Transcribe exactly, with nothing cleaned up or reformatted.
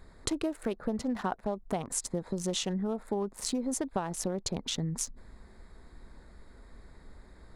to give frequent and heartfelt thanks to the physician who affords you his advice or attentions.